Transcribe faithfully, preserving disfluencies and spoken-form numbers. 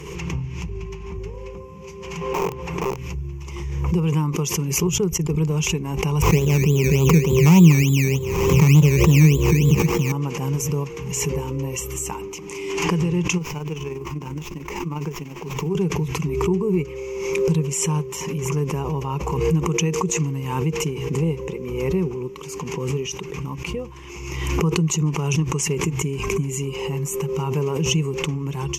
Dobar dan, poštovani slušalci, dobrodošli na Talas Radio Beograda dva. Moje ime je Tamara Vukanović i bit ću vama danas do sedamnaest sati. Kada je reč o sadržaju današnjeg magazina kulture, Kulturni krugovi, prvi sat izgleda ovako. Na početku ćemo najaviti dve premijere u Lutkarskom pozorištu Pinokio, potom ćemo pažnju posvetiti knjizi Ernsta Pavela Život u mračnim